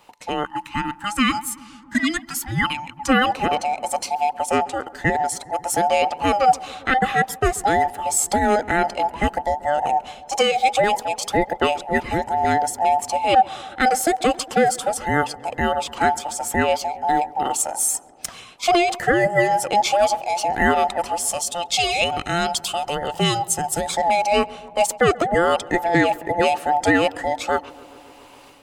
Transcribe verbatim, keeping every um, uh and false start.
Karen McKinnon presents Connect This Morning. Dan Kennedy is a T V presenter, columnist with the Sunday Independent, and perhaps best known for his style and impeccable grooming. Today he joins me to talk about what health and wellness means to him, and a subject close to his heart, the Irish Cancer Society now nurses. Sinead Kerr runs Intuitive Eating Ireland with her sister Jean, and through their events and social media, they spread the word of life away from diet culture.